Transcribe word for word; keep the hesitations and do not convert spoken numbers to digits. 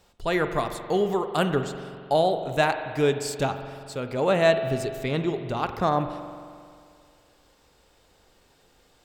player props, over-unders, all that good stuff. So go ahead, visit FanDuel dot com.